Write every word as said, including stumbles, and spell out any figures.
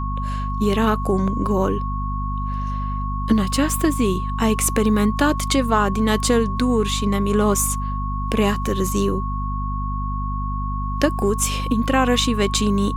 era acum gol. În această zi a experimentat ceva din acel dur și nemilos prea târziu. Tăcuți intrară și vecinii